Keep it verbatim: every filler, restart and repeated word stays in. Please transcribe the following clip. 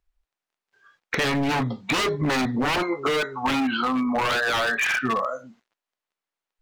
Can you give me one good reason why I should?